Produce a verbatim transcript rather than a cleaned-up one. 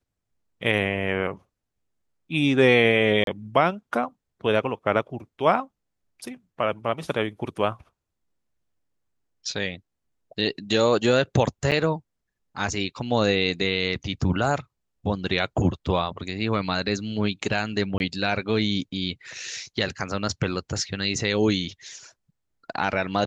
Eh, y de banca, podría colocar a Courtois. Sí, para, para mí estaría bien Courtois. Sí. Eh, Yo, yo de portero, así como de, de titular, pondría a Courtois, porque ese hijo de madre es muy grande, muy largo y, y, y alcanza unas pelotas que uno dice, uy, a Real Madrid